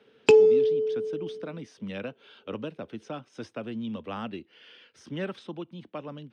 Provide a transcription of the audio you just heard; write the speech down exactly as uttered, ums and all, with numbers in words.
Pověří předsedu strany Směr Roberta Fica sestavením vlády. Směr v sobotních parlamentních